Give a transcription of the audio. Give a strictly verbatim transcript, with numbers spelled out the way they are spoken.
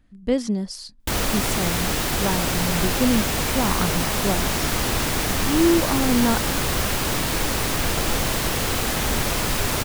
Business, he said, rising and beginning to draw on his gloves. You are not